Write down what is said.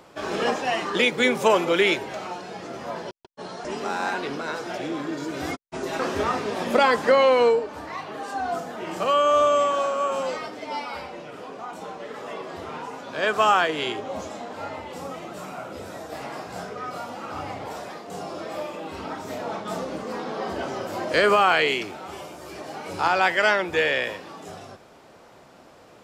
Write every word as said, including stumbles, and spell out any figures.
Lì, qui in fondo, lì. Franco! Oh! E vai! E vai! Alla grande!